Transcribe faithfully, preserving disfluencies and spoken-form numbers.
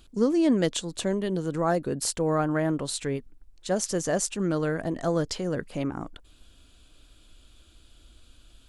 Lillian Mitchell turned into the dry goods store on Randall Street, just as Esther Miller and Ella Taylor came out.